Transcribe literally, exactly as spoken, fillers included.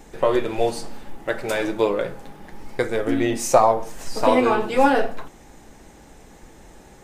Probably the most recognizable, right? Because they're really south. Okay, hang on. Do you want to